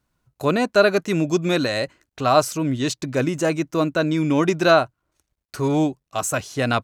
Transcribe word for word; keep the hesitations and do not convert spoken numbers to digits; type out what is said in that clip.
ಕೊನೆ ತರಗತಿ ಮುಗುದ್ಮೇಲೆ ಕ್ಲಾಸ್ರೂಮ್ ಎಷ್ಟ್ ಗಲೀಜಾಗಿತ್ತು ಅಂತ ನೀವ್ ನೋಡಿದ್ರಾ? ಥೂ, ಅಸಹ್ಯನಪ.